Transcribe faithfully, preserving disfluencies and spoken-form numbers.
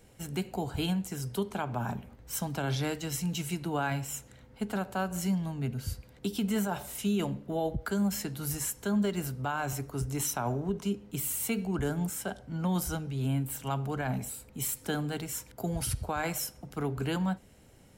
decorrentes do trabalho. São tragédias individuais, retratadas em números, e que desafiam o alcance dos estándares básicos de saúde e segurança nos ambientes laborais, estándares com os quais o programa